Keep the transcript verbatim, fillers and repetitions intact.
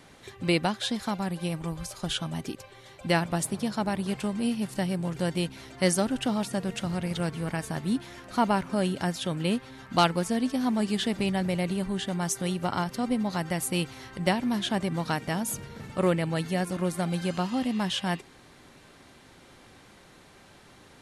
به بخش خبری امروز خوش آمدید. در بسته خبری جمعه هفدهم مرداد هزار و چهارصد و چهار رادیو رضوی خبرهایی از جمله برگزاری همایش بین المللی هوش مصنوعی و اعتاب مقدسه در مشهد مقدس، رونمایی از روزنامه بهار مشهد،